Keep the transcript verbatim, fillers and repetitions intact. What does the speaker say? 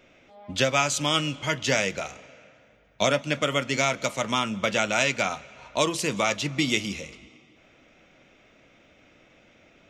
जब आसमान फट जाएगा और अपने परवरदिगार का फरमान बजा लाएगा और उसे वाजिब भी यही है।